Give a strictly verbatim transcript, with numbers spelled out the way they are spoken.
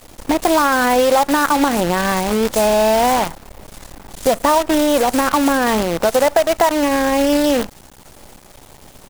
ไม่เป็นไรรอบหน้าเอาใหม่ไงแกเสียเศร้าดีรอบหน้าเอาใหม่เราจะได้ไปด้วยกันไง